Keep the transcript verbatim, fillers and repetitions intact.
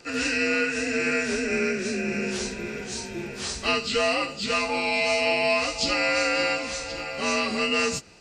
أجاب جواتي أهل